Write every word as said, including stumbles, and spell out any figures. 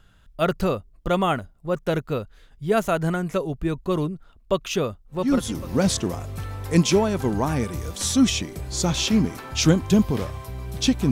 अर्थ, प्रमाण व तर्क या साधनांचा उपयोग करून पक्ष व प्रतिपक्ष restaurant. Enjoy a variety of sushi, sashimi, shrimp tempura, chicken